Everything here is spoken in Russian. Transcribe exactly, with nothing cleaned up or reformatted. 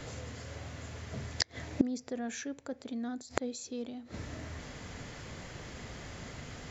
мистер ошибка тринадцатая серия